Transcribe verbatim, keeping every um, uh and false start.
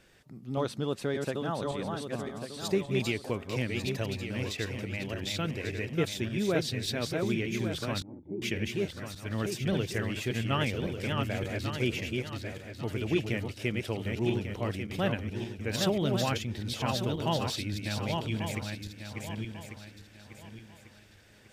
Norse military technology. State media quote Kim is telling the military commander Sunday that if the U S and South Korea choose confrontation, the North's military should annihilate them without hesitation. Over the weekend, Kim told the ruling party plenum that Seoul and Washington's hostile policies now make unification.